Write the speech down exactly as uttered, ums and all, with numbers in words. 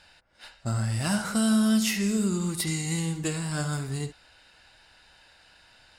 Я хочу тебя ведь